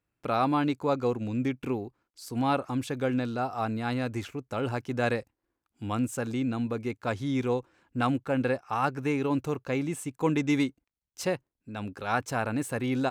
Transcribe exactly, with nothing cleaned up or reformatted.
ಪ್ರಾಮಾಣಿಕ್ವಾಗ್ ಅವ್ರ್ ಮುಂದಿಟ್ರೂ ಸುಮಾರ್ ಅಂಶಗಳ್ನೆಲ್ಲ ಆ ನ್ಯಾಯಾಧೀಶ್ರು ತಳ್ಳ್ಹಾಕಿದಾರೆ. ಮನ್ಸಲ್ಲಿ ನಮ್ ಬಗ್ಗೆ ಕಹಿ ಇರೋ, ನಮ್ಕಂಡ್ರೆ ಆಗ್ದೇ ಇರೋಂಥೋರ್ ಕೈಲಿ ಸಿಕ್ಕೊಂಡಿದೀವಿ. ಛೇ, ನಮ್ ಗ್ರಾಚಾರನೇ ಸರಿಯಿಲ್ಲ.